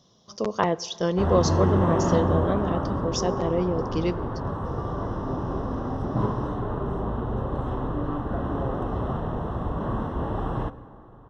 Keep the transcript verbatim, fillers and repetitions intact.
و قدردانی بازخورد موثر دادن و حتی فرصت برای یادگیری بود.